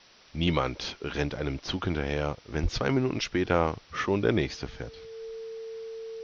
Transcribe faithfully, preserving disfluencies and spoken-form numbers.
Niemand rennt einem Zug hinterher, wenn zwei Minuten später schon der nächste fährt.